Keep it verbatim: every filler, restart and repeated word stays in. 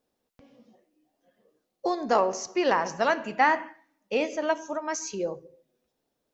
Un dels pilars de l'entitat és la formació.